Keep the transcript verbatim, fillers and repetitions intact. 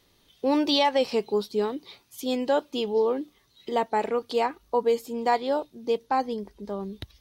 Un día de ejecución, siendo Tyburn la parroquia o vecindario de Paddington.